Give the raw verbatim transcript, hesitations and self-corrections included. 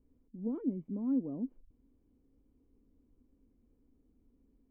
One is my wealth.